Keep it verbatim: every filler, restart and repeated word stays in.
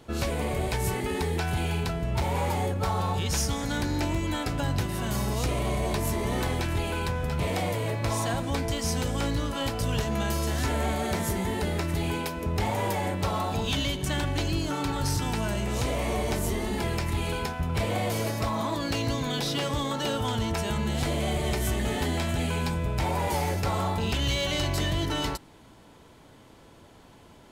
Jésus-Christ est bon. Et son amour n'a pas de fin. Oh. Jésus-Christ est bon. Sa bonté se renouvelle tous les matins. Jésus-Christ est bon. Il établit en moi son royaume. Jésus-Christ est bon. En lui nous marcherons devant l'Éternel. Jésus-Christ est bon. Il est le Dieu de